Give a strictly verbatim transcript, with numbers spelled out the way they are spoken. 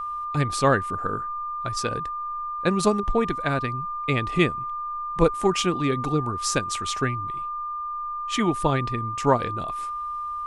"I'm sorry for her," I said, and was on the point of adding, "and him," but fortunately a glimmer of sense restrained me. "She will find him dry enough."